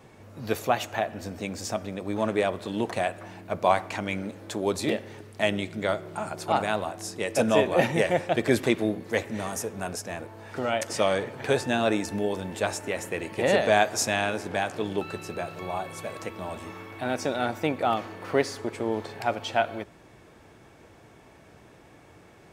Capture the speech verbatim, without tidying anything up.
The flash patterns and things are something that we want to be able to look at a bike coming towards you. Yeah. And you can go, ah, oh, it's one ah, of our lights. Yeah, it's a nod light. Yeah, because people recognise it and understand it. Great. So personality is more than just the aesthetic. It's yeah. about the sound, it's about the look, it's about the light, it's about the technology. And that's it. And I think uh, Chris, which we'll have a chat with